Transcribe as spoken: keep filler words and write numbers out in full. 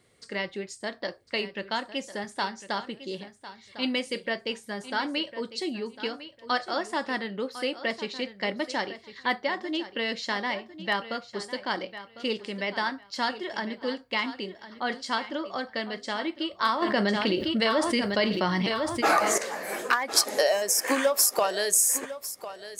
Graduate स्तर तक कई प्रकार के संस्थान स्थापित किए हैं। इनमें से प्रत्येक संस्थान में उच्च योग्य और असाधारण रूप से प्रशिक्षित कर्मचारी, अत्याधुनिक प्रयोगशालाएं, व्यापक पुस्तकालय, खेल के मैदान, छात्र अनुकूल कैंटीन और छात्रों और कर्मचारियों के आवागमन के लिए व्यवस्थित परिवहन है। आज स्कूल ऑफ स्कॉलर्स